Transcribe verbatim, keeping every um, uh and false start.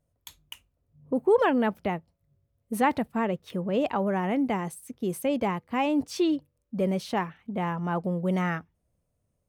Hukumar NAFDAC za ta fara kewaye a wuraren da suke sai da kayan ci da na sha da magunguna.